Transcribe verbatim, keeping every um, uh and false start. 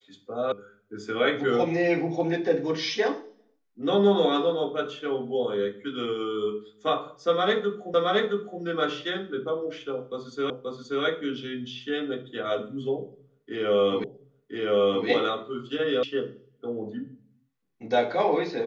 qui se passe. Et c'est vrai Vous que promenez, vous promenez peut-être votre chien? non, non, non, ah non, non, pas de chien au bois. Il y a que de. Enfin, ça m'arrive de, pro- ça m'arrive de promener ma chienne, mais pas mon chien. Parce que c'est vrai, parce que c'est vrai que j'ai une chienne qui a douze ans. Et, euh, Oui. et euh, bon, elle est Oui. un peu vieille, hein, chienne, comme on dit. D'accord, oui, c'est